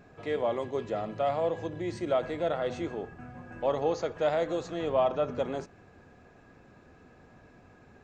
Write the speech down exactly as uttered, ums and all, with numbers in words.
के वालों को जानता है और ख़ुद भी इस इलाके का रहायशी हो, और हो सकता है कि उसने ये वारदात करने